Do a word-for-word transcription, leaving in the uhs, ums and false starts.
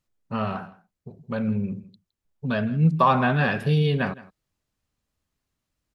อ่ามันเหมือนตอนนั้นอ่ะที่หนัง